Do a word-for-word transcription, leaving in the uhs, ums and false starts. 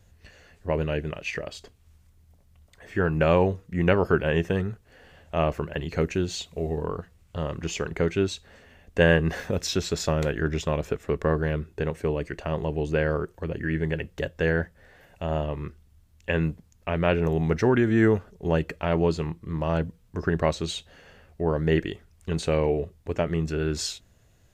you're probably not even that stressed. If you're a no, you never heard anything uh, from any coaches or um, just certain coaches, then that's just a sign that you're just not a fit for the program. They don't feel like your talent level is there, or, or that you're even going to get there. Um, and I imagine a majority of you, like I was in my recruiting process, were a maybe. And so what that means is